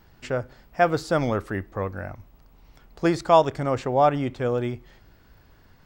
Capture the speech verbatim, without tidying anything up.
have a similar free program. Please call the Kenosha Water Utility